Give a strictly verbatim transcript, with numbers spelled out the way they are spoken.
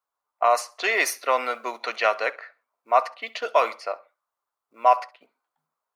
A z czyjej strony był to dziadek? Matki czy ojca? Matki.